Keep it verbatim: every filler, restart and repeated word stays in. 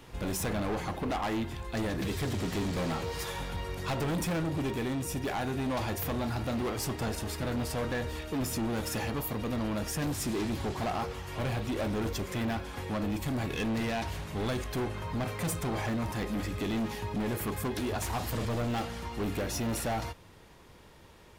bal isagana waxa ku dhacay ayaan idinka dibgeyn doonaa haddaba intaan ugu gudagalin sidii caadadiina ahayd fadlan haddaan ugu cusub tahay subscribe na soo dheh in si wadaag saaxiibo far badan oo wanaagsan sida idinkoo kala ah hore haddii aad nala joogtayna waan idinka mahadcelinayaa like-to mar kasta waxay noo tahay dhiirigelin meelo fogfog iyo asxaab far badanna way gaarsiinaysaa